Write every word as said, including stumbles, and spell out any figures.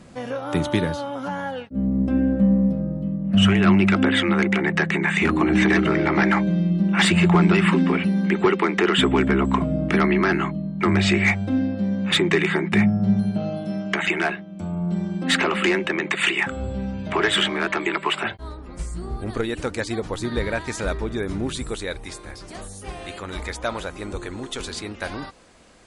Te inspiras. Soy la única persona del planeta que nació con el cerebro en la mano. Así que cuando hay fútbol, mi cuerpo entero se vuelve loco, pero mi mano no me sigue. Es inteligente, racional, escalofriantemente fría. Por eso se me da tan bien apostar. Un proyecto que ha sido posible gracias al apoyo de músicos y artistas, y con el que estamos haciendo que muchos se sientan